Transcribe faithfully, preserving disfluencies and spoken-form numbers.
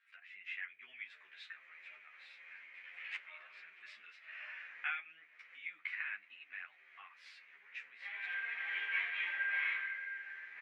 that actually sharing your musical discoveries with us, readers and listeners. Um, you can email us your choices.